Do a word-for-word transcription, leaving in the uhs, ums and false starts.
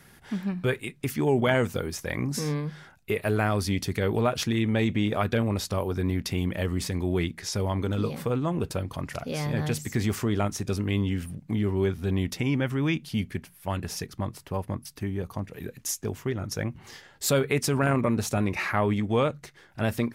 Mm-hmm. But if you're aware of those things, mm. it allows you to go, well, actually, maybe I don't want to start with a new team every single week, so I'm going to look yeah. for longer term contracts. Yeah, you know, nice. Just because you're freelance, it doesn't mean you've, you're with the new team every week. You could find a six months, twelve months, two year contract. It's still freelancing. So it's around understanding how you work. And I think